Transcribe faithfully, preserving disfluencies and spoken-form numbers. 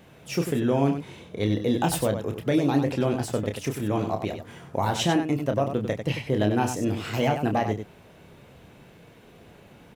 تشوف اللون الأسود وتبين عندك اللون الأسود بدك تشوف اللون الأبيض، وعشان أنت برضو بدك تحكي للناس إنه حياتنا بعد